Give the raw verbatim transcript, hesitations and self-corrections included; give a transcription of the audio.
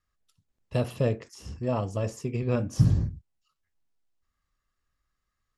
Perfekt. Ja, sei es dir gegönnt.